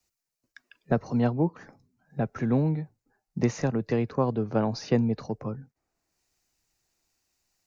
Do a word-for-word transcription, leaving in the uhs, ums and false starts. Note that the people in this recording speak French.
La première boucle, la plus longue, dessert le territoire de Valenciennes Métropole.